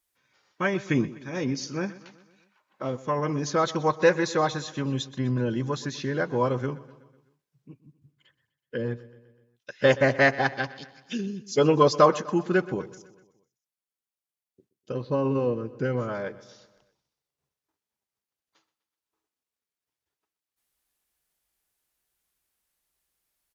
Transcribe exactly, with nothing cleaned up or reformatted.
Mas enfim, é isso, né? Ah, falando nisso, eu acho que eu vou até ver se eu acho esse filme no streaming ali. Vou assistir ele agora, viu? É. Se eu não gostar, eu te culpo depois. Então falou, até mais.